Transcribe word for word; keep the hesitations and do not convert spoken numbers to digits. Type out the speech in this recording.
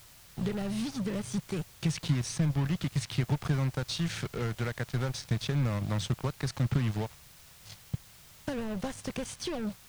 de la vie de la cité. Qu'est-ce qui est symbolique et qu'est-ce qui est représentatif euh, de la cathédrale Saint-Étienne dans, dans ce cloître? Qu'est-ce qu'on peut y voir? Alors, vaste question.